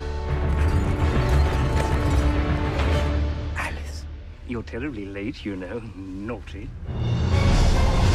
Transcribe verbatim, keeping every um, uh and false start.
Alice, you're terribly late, you know. Naughty.